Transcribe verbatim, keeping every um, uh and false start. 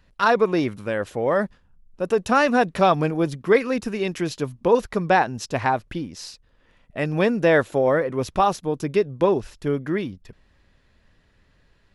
I believed, therefore, that the time had come when it was greatly to the interest of both combatants to have peace, and when, therefore, it was possible to get both to agree to